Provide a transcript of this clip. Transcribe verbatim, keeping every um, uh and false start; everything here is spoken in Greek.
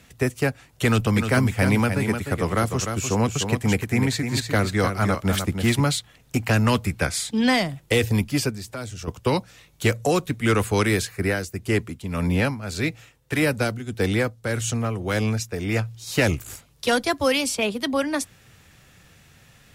τέτοια καινοτομικά μηχανήματα για τη χαρτογράφηση του σώματος και την εκτίμηση της καρδιοαναπνευστικής μας ικανότητας. Ναι. Εθνικής Αντιστάσεως οκτώ και ό,τι πληροφορίες χρειάζεται και επικοινωνία μαζί double-u double-u double-u τελεία personal wellness τελεία health. Και ό,τι απορίες έχετε μπορεί να